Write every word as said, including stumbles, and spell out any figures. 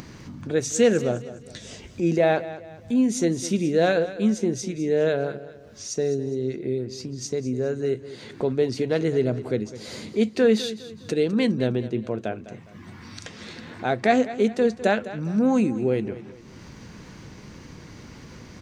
reserva y la insensibilidad, insensibilidad eh, sinceridad de, convencionales de las mujeres. Esto es tremendamente importante. Acá esto está muy bueno.